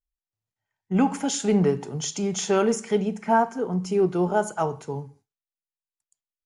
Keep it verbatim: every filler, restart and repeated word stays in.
Luke verschwindet und stiehlt Shirleys Kreditkarte und Theodoras Auto.